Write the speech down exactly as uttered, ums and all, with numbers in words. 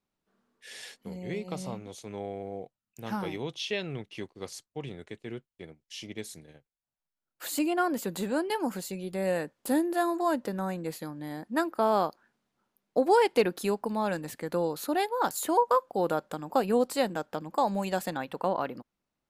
でへもゆいかさんえ。のその、なんかはい。幼稚園の記憶がすっぽり抜けてるっていうのも不思議ですね。不思議なんですよ。自分でも不思議で、全然覚えてないんですよね。なんか、覚えてる記憶もあるんですけど、それが小学校だったのか幼稚園だったのか思い出せないとかはあります。